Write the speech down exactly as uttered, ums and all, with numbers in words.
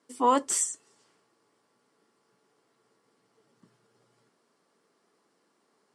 Fox.